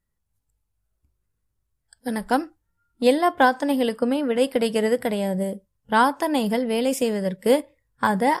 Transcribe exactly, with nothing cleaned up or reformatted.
வணக்கம். எல்லா பிரார்த்தனைகளுக்குமே விடை கிடைக்கிறது கிடையாது. பிரார்த்தனைகள் வேலை செய்வதற்கு அதை